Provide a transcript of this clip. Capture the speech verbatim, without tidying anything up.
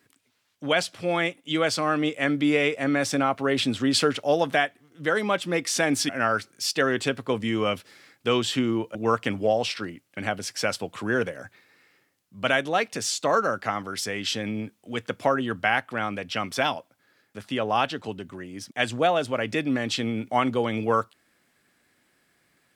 West Point, U S Army, M B A, M S in Operations Research, all of that very much makes sense in our stereotypical view of those who work in Wall Street and have a successful career there. But I'd like to start our conversation with the part of your background that jumps out, the theological degrees, as well as what I didn't mention, ongoing work.